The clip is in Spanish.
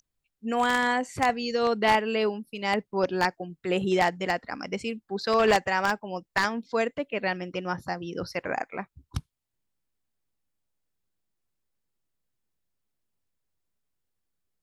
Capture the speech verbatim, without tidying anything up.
no ha sabido darle un final por la complejidad de la trama. Es decir, puso la trama como tan fuerte que realmente no ha sabido cerrarla.